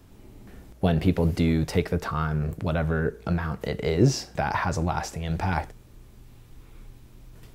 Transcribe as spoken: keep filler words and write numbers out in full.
When people do take the time, whatever amount it is, that has a lasting impact.